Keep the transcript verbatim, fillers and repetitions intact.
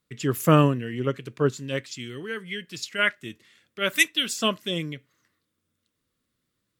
at your phone or you look at the person next to you or whatever, you're distracted. But I think there's something